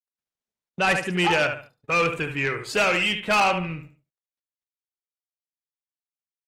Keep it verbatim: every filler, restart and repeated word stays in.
Nice, nice to meet uh, both of you. So you come